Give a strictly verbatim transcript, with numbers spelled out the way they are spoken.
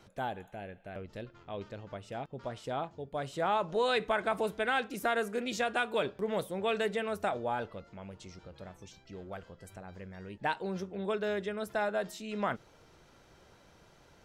Tare, tare, tare. Uite-l, uite-l, hop așa, hop așa, hop așa. Băi, parcă a fost penalti, s-a răzgândit și a dat gol. Frumos, un gol de genul ăsta. Walcott, mamă ce jucător a fost și eu Walcott ăsta la vremea lui. Da, un, un gol de genul ăsta a dat și Iman.